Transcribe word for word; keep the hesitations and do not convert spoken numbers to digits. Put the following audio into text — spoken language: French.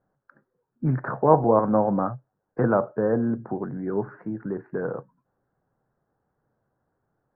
Il croit voir Norma et l'appelle pour lui offrir les fleurs.